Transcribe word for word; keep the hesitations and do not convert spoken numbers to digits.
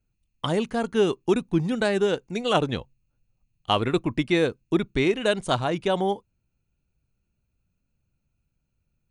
അയൽക്കാർക്ക് ഒരു കുഞ്ഞുണ്ടായത് നിങ്ങൾ അറിഞ്ഞോ? അവരുടെ കുട്ടിക്ക് ഒരു പേരിടാൻ സഹായിക്കാമോ